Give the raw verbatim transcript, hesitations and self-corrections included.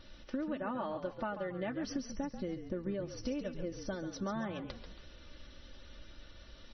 Through it all, the father never suspected the real state of his son's mind.